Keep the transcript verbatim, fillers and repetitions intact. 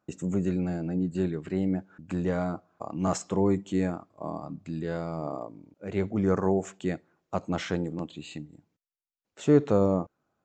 Есть выделенное на неделю время для настройки, для регулировки отношений внутри семьи. Все это